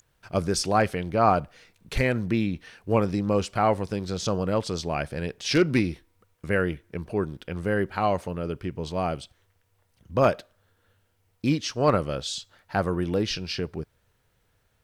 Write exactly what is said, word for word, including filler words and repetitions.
of this life in God can be one of the most powerful things in someone else's life, and it should be very important and very powerful in other people's lives. But each one of us have a relationship with